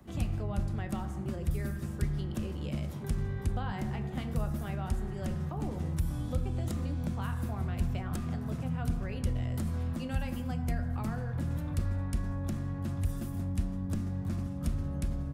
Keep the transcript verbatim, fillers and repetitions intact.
I can't go up to my boss and be like, you're a freaking idiot. But I can go up to my boss and be like, oh, look at this new platform I found and look at how great it is. You know what I mean? Like there are